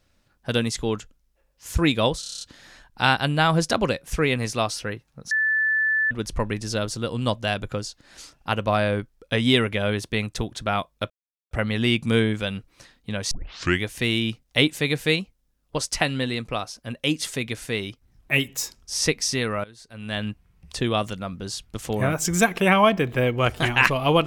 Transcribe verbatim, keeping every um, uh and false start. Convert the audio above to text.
had only scored three goals, uh, and now has doubled it, three in his last three. That's Edwards probably deserves a little nod there, because Adebayo a year ago is being talked about a Premier League move and, you know, figure fee, eight-figure fee. What's ten million plus? An eight-figure fee. Eight. Six zeros, and then two other numbers before. Yeah, that's exactly how I did the working out. I thought I want